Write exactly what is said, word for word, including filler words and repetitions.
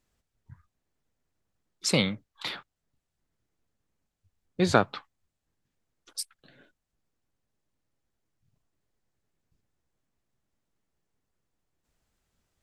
Sim, exato.